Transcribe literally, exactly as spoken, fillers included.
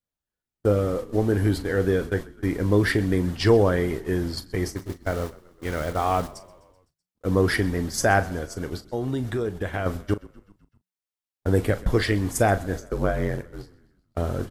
the woman who's there, the, the the emotion named joy is basically kind of, you know, at odds emotion named sadness, and it was only good to have joy, and they kept pushing sadness away, and it was uh,